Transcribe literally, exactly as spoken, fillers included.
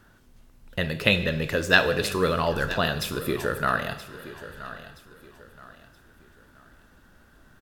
in the kingdom, because that would just ruin all their plans for the future of Narnia.